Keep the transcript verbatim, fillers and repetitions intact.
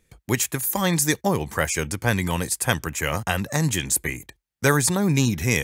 which defines the oil pressure depending on its temperature and engine speed. There is no need here